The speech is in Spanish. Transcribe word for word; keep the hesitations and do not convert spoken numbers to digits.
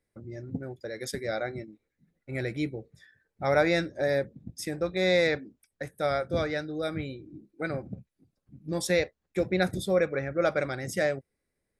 también me gustaría que se quedaran en, en el equipo. Ahora bien, eh, siento que está todavía en duda mi, bueno, no sé, ¿qué opinas tú sobre, por ejemplo, la permanencia de